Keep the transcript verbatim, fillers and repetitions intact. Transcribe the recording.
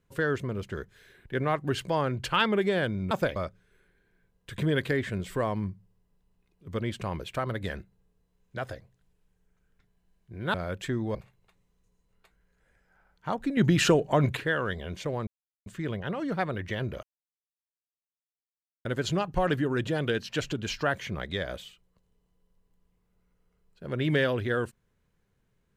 Affairs Minister did not respond time and again, nothing, uh, to communications from Bernice Thomas, time and again. Nothing. Not, uh, to, uh, how can you be so uncaring and so unfeeling? I know you have an agenda. And if it's not part of your agenda, it's just a distraction, I guess. I have an email here